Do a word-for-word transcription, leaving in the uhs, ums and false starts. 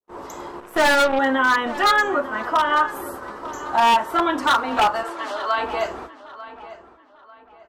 So when I'm done with my class, uh, someone taught me about this and I really like it.